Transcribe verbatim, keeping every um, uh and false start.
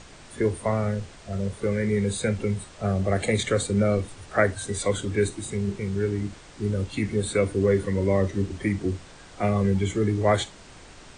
feel fine. I don't feel any of the symptoms, um, but I can't stress enough practicing social distancing and really, you know, keeping yourself away from a large group of people, um, and just really watch